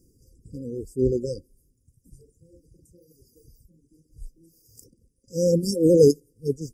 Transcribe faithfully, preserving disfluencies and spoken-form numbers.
We'll feel it again. Uh, not really. It just